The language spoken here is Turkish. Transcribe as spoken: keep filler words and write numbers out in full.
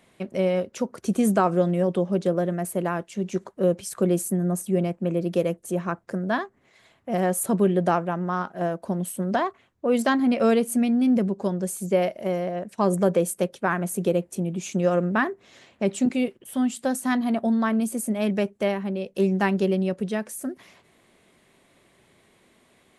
e, çok titiz davranıyordu hocaları mesela çocuk e, psikolojisini nasıl yönetmeleri gerektiği hakkında e, sabırlı davranma e, konusunda. O yüzden hani öğretmeninin de bu konuda size e, fazla destek vermesi gerektiğini düşünüyorum ben. Ya çünkü sonuçta sen hani onun annesisin elbette hani elinden geleni yapacaksın.